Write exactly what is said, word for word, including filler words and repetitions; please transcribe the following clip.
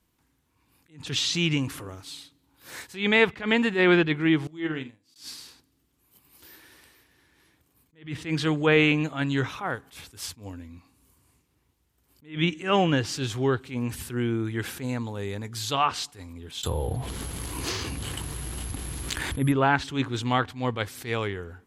interceding for us. So you may have come in today with a degree of weariness. Maybe things are weighing on your heart this morning. Maybe illness is working through your family and exhausting your soul. Maybe last week was marked more by failure